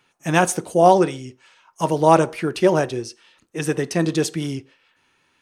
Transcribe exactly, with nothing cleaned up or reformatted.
And that's the quality of a lot of pure tail hedges, is that they tend to just be